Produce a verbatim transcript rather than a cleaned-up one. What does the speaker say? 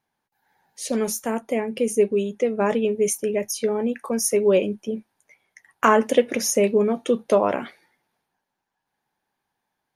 Sono state anche eseguite varie investigazioni conseguenti, altre proseguono tuttora.